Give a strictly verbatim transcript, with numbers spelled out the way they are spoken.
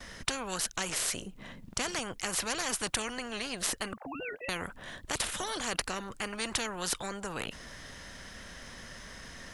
The was icy, telling as well as the turning leaves and air that fall had come and winter was on the way.